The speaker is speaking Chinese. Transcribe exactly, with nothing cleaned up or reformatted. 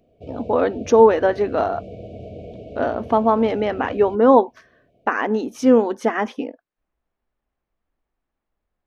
或者你周围的这个呃方方面面吧，有没有把你进入家庭